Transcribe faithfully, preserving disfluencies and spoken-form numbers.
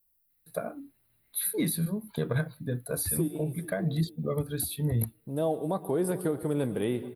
Tá difícil, viu? Quebrar deve estar sendo Sim. complicadíssimo jogar contra esse time aí. Não, uma coisa que eu, que eu me lembrei